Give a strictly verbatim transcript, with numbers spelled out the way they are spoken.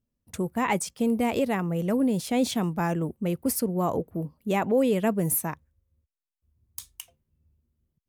Toka a jikin da'ira mai launin shanshan balo mai kusurwa uku ya ɓoye rabinsa.